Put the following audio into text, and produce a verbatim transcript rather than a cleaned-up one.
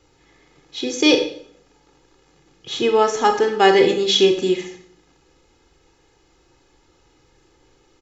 she said she was heartened by the initiative